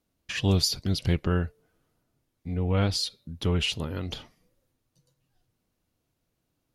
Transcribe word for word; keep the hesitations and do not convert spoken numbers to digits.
Socialist newspaper Neues Deutschland.